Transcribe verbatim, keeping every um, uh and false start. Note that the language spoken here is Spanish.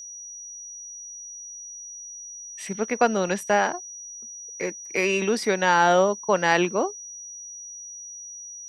Sí, porque cuando uno está eh, eh, ilusionado con algo,